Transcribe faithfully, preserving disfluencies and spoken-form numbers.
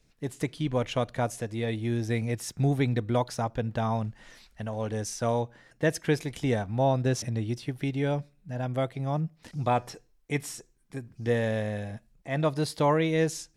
It's the keyboard shortcuts that you're using. It's moving the blocks up and down and all this. So that's crystal clear. More on this in the YouTube video that I'm working on. But it's the, the end of the story is